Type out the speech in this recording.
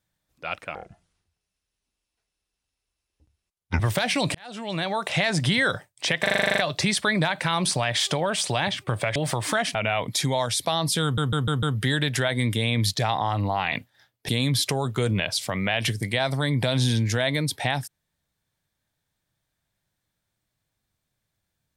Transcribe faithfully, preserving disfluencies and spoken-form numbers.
dot com. The Professional Casual Network has gear. Check out teespring.com slash store slash professional for fresh. Shout out to our sponsor, Bearded Dragon Games Online. Game store goodness from Magic the Gathering, Dungeons and Dragons, Path.